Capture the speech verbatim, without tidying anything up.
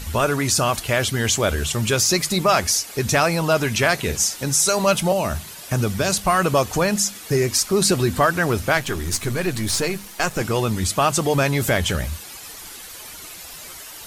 Buttery soft cashmere sweaters from just sixty bucks, Italian leather jackets, and so much more. And the best part about Quince, they exclusively partner with factories committed to safe, ethical, and responsible manufacturing.